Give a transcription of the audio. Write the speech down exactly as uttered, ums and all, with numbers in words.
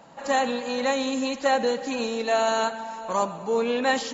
إليه تبتيلا رب المشرق